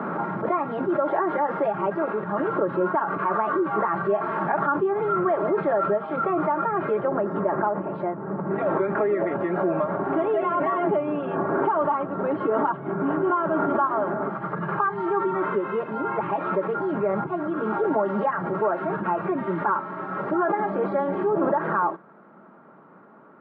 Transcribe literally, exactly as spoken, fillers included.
不但年纪都是二十二岁，还就读同一所学校台湾艺术大学，而旁边另一位舞者则是淡江大学中文系的高材生。跳舞跟课业可以兼顾吗？可以啊，当然可以。跳舞的孩子不会学坏，名字大家都知道了。画面右边的姐姐名字还取得跟艺人蔡依林一模一样，不过身材更劲爆。除了大学生书读得好。